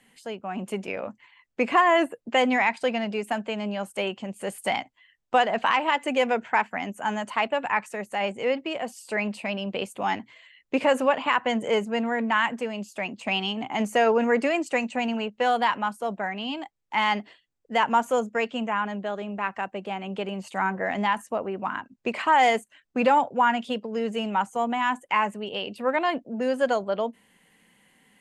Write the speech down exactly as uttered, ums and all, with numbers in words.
actually going to do, because then you're actually going to do something and you'll stay consistent. But if I had to give a preference on the type of exercise, it would be a strength training based one. Because what happens is when we're not doing strength training, and so when we're doing strength training, we feel that muscle burning and that muscle is breaking down and building back up again and getting stronger. And that's what we want, because we don't want to keep losing muscle mass as we age. We're going to lose it a little